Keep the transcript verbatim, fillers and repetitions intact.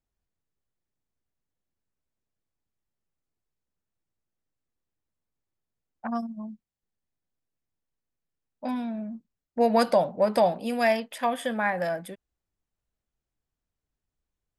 哦，嗯，我我懂我懂，因为超市卖的就